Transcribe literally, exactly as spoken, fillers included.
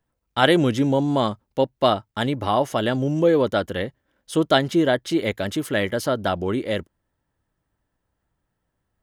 आरे म्हजीं मम्मा, पप्पा आनी भाव फाल्यां मुंबय वतात रे, सो तांची रातची एकाची फ्लायट आसा दाबोळी एर